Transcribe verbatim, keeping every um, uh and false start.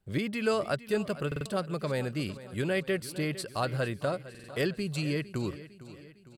వీటిలో అత్యంత ప్రతిష్టాత్మకమైనది United states ఆధారిత ఎల్పిజిఎ టూర్.